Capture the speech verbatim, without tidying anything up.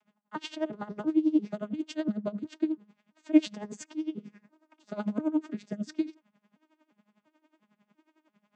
a Čermanoví rodiče mé babičky, Frištenský, Záhorů Frištenský.